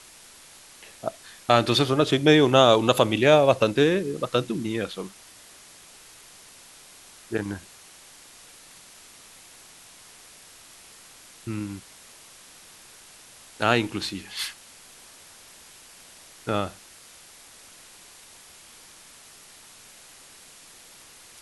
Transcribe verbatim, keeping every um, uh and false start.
Ah, ah, entonces son así medio una, una familia bastante, bastante unida son. Bien. Mm. Ah, inclusive. Ah,